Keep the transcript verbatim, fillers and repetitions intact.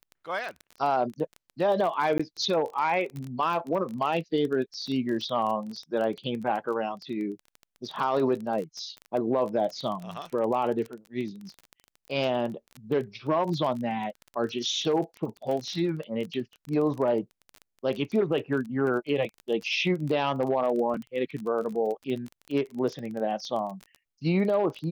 Go ahead. Um, no, no, I was so I my one of my favorite Seeger songs that I came back around to was Hollywood Nights. I love that song uh-huh. for a lot of different reasons, and the drums on that are just so propulsive, and it just feels like like it feels like you're you're in a like shooting down the one oh one in a convertible in it listening to that song. Do you know if he